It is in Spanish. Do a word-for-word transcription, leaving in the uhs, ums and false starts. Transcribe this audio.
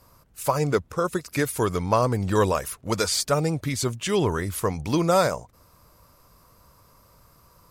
Find the perfect gift for the mom in your life with a stunning piece of jewelry from Blue Nile.